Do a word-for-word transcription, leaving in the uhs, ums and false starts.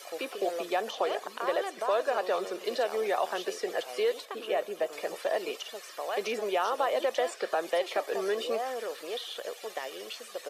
Wie Profi Jan Heuer. In der letzten Folge hat er uns im Interview ja auch ein bisschen erzählt, wie er die Wettkämpfe erlebt. In diesem Jahr war er der Beste beim Weltcup in München.